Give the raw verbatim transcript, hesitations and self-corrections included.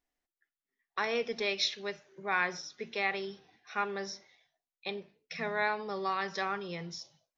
I ate the dish with rice, spaghetti, hummus, and caramelized onions.